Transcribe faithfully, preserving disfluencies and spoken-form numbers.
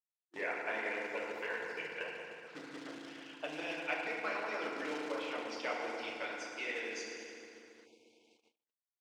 Yeah, I think that's a fair statement. And then I think my only other real question on this Cowboys defense is